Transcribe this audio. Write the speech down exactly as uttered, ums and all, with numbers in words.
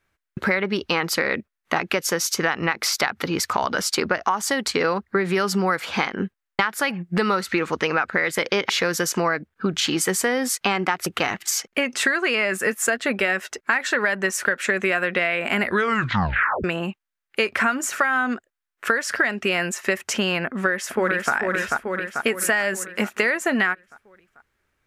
prayer to be answered that gets us to that next step that he's called us to, but also too reveals more of him. That's like the most beautiful thing about prayer is that it shows us more of who Jesus is, and that's a gift. It truly is. It's such a gift. I actually read this scripture the other day, and it really me. It comes from First Corinthians fifteen, verse forty-five. Verse forty-five. It says, if there is a natural